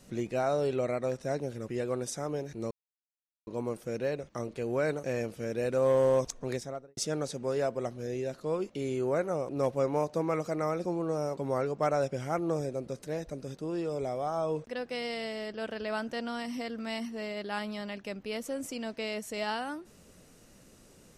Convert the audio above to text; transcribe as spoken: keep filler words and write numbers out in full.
complicado y lo raro de este año es que nos pilla con exámenes, no como en febrero, aunque bueno, en febrero, aunque sea la tradición, no se podía por las medidas COVID y bueno, nos podemos tomar los carnavales como una, como algo para despejarnos de tanto estrés, tantos estudios, lavado. Creo que lo relevante no es el mes del año en el que empiecen, sino que se hagan.